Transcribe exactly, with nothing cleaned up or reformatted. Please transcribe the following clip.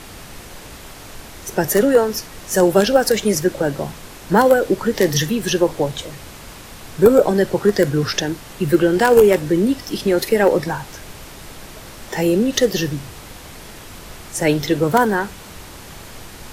Spacerując, zauważyła coś niezwykłego. Małe, ukryte drzwi w żywopłocie. Były one pokryte bluszczem i wyglądały, jakby nikt ich nie otwierał od lat. Tajemnicze drzwi. Zaintrygowana,